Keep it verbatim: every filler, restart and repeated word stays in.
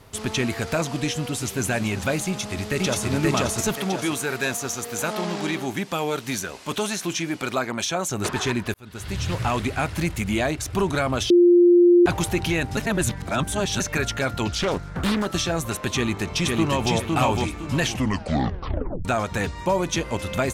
Спечелиха тазгодишното състезание двайсет и четирите часа на часа с автомобил зареден със състезателно гориво V-Power Diesel. По този случай ви предлагаме шанса да спечелите фантастично Audi а три Ти Ди Ай с програма Ш. Ако сте клиент на Хемез Рамсо е с скреч карта от Shell и имате шанс да спечелите чисто ново Audi. Нещо на което давате повече от двайсет